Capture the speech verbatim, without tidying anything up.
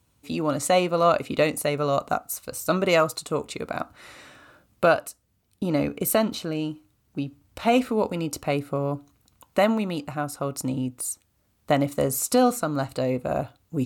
If you want to save a lot, if you don't save a lot, that's for somebody else to talk to you about. But, you know, essentially we pay for what we need to pay for, then we meet the household's needs. Then if there's still some left over, we